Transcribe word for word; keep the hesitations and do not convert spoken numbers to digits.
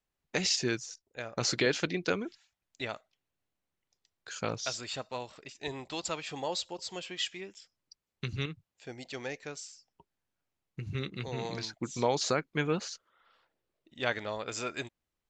Echt jetzt? Ja, Hast du Geld verdient damit? ja. Krass. Also ich habe auch, ich, in Dota habe ich für Mousebots zum Beispiel gespielt, Mhm, für Meet Your Makers. mhm, mhm. Ist Und gut. Maus sagt mir was. ja, genau. Also in